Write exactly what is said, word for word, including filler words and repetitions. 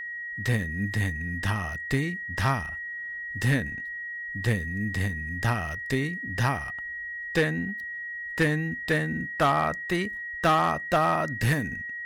धिन धिन धा ते धा, धिन धिन धिन धा ते धा, तिन तिन तिन ता ते ता ता धिन।